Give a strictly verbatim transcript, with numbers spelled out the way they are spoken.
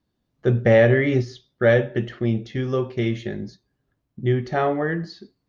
The battery is spread between two locations, Newtownwards